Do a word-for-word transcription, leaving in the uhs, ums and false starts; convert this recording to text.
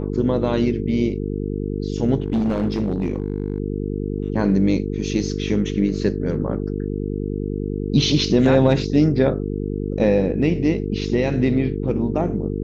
yaptığıma dair bir somut bir inancım oluyor. Kendimi köşeye sıkışıyormuş gibi hissetmiyorum artık. İş işlemeye Yani başlayınca e, neydi? İşleyen demir parıldar mı?